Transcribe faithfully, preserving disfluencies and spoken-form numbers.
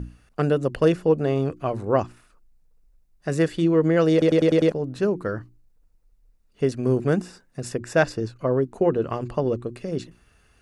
under the playful name of Ruff, as if he were merely a joker. His movements and successes are recorded on public occasion.